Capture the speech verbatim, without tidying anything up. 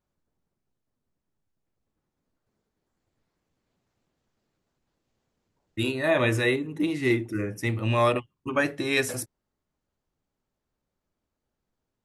Sim, é, mas aí não tem jeito. É. Sempre, uma hora vai ter essas.